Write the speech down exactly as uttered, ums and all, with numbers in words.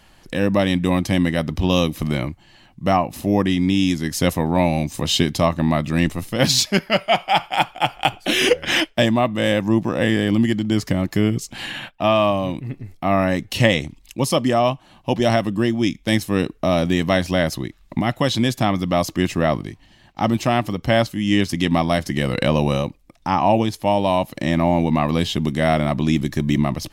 Everybody in Dormtainment got the plug for them. About forty knees except for Rome for shit talking my dream profession. Hey, my bad, Rupert. Hey, hey, let me get the discount, cuz. Um, all right, K. What's up, y'all? Hope y'all have a great week. Thanks for uh, the advice last week. My question this time is about spirituality. I've been trying for the past few years to get my life together, LOL. I always fall off and on with my relationship with God, and I believe it could be my